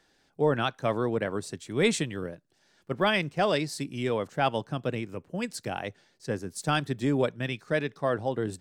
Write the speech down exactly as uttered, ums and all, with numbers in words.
or not cover whatever situation you're in. But Brian Kelly, C E O of travel company The Points Guy, says it's time to do what many credit card holders